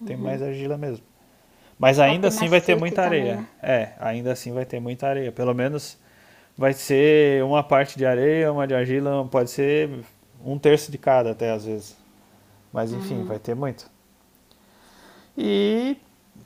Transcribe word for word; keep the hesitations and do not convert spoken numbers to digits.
Tem uhum. mais argila mesmo. Mas ainda assim vai ter muita areia. Também, né? É, ainda assim vai ter muita areia. Pelo menos vai ser uma parte de areia, uma de argila, pode ser um terço de cada até às vezes. Mas enfim, uhum. vai ter muito. E